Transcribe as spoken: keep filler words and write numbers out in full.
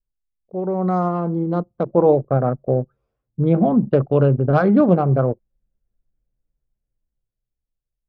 コロナになった頃から、こう、日本ってこれで大丈夫なんだろう